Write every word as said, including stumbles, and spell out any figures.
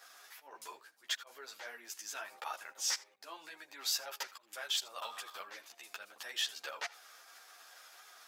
four book, which covers various design patterns. Don't limit yourself to conventional object-oriented implementations though.